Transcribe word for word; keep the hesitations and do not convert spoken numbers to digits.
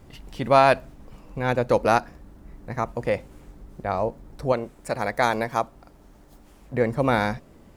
คิดว่าน่าจะจบแล้วนะครับโอเคเดี๋ยวทวนสถานการณ์นะครับเดินเข้ามา